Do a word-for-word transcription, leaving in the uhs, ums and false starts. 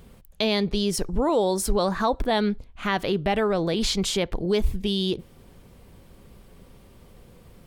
And these rules will help them have a better relationship with the